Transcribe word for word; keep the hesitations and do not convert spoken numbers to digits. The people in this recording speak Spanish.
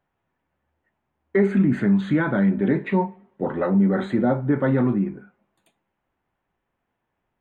Es licenciada en Derecho por la Universidad de Valladolid.